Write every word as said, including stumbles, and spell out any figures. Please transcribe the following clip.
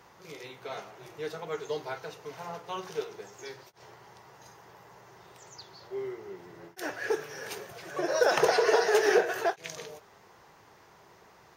얘니까 네. 얘가 작업할 때 너무 밝다 싶으면 하나 떨어뜨려도 돼. 네. 물.